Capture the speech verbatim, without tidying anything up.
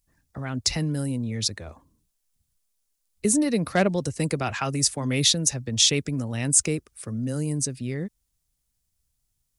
around ten million years ago. Isn't it incredible to think about how these formations have been shaping the landscape for millions of years?